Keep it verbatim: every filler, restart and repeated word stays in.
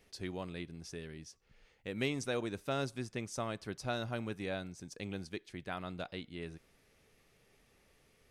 two one lead in the series. It means they will be the first visiting side to return home with the Urn since England's victory down under eight years ago.